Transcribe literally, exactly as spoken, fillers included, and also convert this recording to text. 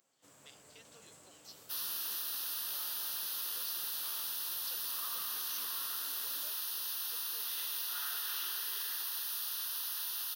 每天都有供给，那有的是它正常的培训，有的可能是针对于